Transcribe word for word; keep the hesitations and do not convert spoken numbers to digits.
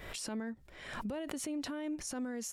summer. But at the same time, summer is